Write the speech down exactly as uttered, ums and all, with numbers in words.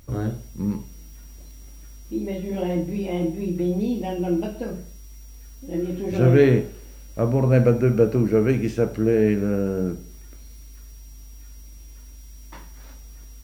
Ouais. Mm. Il met toujours un buis, un buis béni dans, dans le bateau. J'avais, à bord d'un bateau, bateau que j'avais qui s'appelait le